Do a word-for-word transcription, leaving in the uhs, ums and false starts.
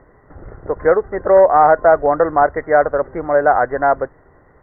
તો ખેડૂત મિત્રો, આ હતા ગોંડલ માર્કેટ યાર્ડ તરફથી મળેલા આજના